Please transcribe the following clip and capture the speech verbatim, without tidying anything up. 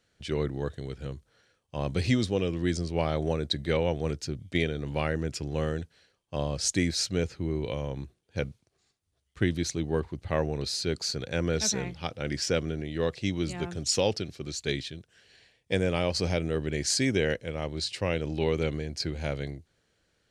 enjoyed working with him. Uh, but he was one of the reasons why I wanted to go. I wanted to be in an environment to learn. Uh, Steve Smith, who um, had previously worked with Power one oh six and M S okay. and Hot ninety-seven in New York, he was yeah. the consultant for the station. And then I also had an Urban A C there, and I was trying to lure them into having